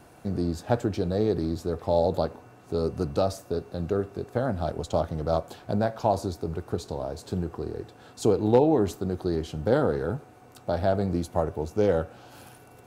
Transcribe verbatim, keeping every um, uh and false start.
these heterogeneities, they're called, like the, the dust that, and dirt that Fahrenheit was talking about, and that causes them to crystallize, to nucleate. So it lowers the nucleation barrier by having these particles there.